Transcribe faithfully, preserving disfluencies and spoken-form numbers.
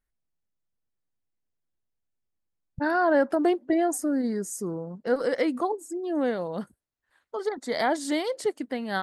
Cara, eu também penso isso. Eu, é é igualzinho eu. Ô, gente, é a gente que tem